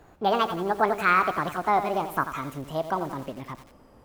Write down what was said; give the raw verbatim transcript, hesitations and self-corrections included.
เดี๋ยวยังไงผมรบกวนลูกค้าติดต่อที่เคาน์เตอร์เพื่อที่จะสอบถามถึงเทปกล้องวงจรปิดนะครับ